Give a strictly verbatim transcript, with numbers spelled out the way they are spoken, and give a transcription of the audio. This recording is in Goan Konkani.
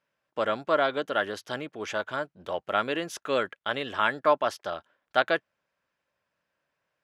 परंपरागत राजस्थानी पोशाखांत धोंपरामेरेन स्कर्ट आनी ल्हान टॉप आसता, ताका